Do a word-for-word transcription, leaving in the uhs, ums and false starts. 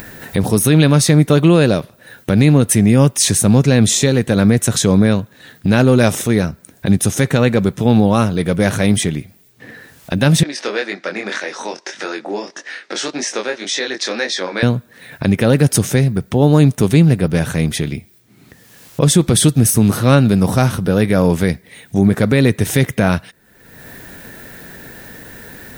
הם חוזרים למה שהם התרגלו אליו. פנים רציניות ששמות להם שלט על המצח שאומר, נא לא להפריע, אני צופה כרגע בפרומו רע לגבי החיים שלי. אדם שמסתובב עם פנים מחייכות ורגועות, פשוט מסתובב עם שלט שונה שאומר, אני כרגע צופה בפרומואים טובים לגבי החיים שלי. או שהוא פשוט מסונכרן ונוכח ברגע ההווה, והוא מקבל את אפקט ה...